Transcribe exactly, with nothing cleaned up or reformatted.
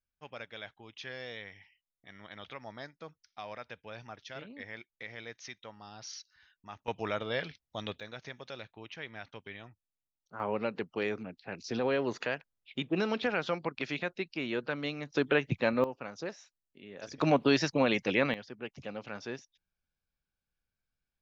o para que la escuche en, en otro momento. Ahora te puedes marchar. Es Sí, el, es el éxito más, más popular de él. Cuando tengas tiempo te la escuchas y me das tu opinión. ahora te puedes marchar. Sí, la voy a buscar. Y tienes mucha razón, porque fíjate que yo también estoy practicando francés. Y así Sí. como tú dices con el italiano, yo estoy practicando francés.